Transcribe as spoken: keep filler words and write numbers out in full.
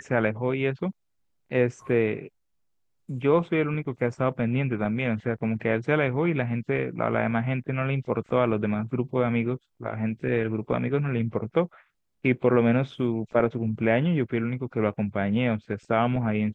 se alejó y eso, este, yo soy el único que ha estado pendiente también, o sea, como que él se alejó y la gente, la, la demás gente no le importó, a los demás grupos de amigos, la gente del grupo de amigos no le importó, y por lo menos su, para su cumpleaños yo fui el único que lo acompañé, o sea, estábamos ahí en